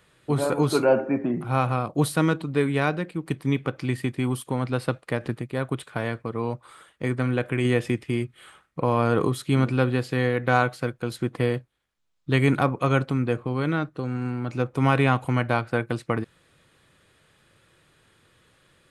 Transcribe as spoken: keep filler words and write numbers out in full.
उस मैम उसको उस डांटती थी। हाँ हाँ, उस समय तो देव याद है कि वो कितनी पतली सी थी, उसको मतलब सब कहते थे कि यार कुछ खाया करो, एकदम लकड़ी जैसी थी। और उसकी मतलब जैसे डार्क सर्कल्स भी थे। लेकिन अब अगर तुम देखोगे ना, तुम मतलब तुम्हारी आंखों में डार्क सर्कल्स पड़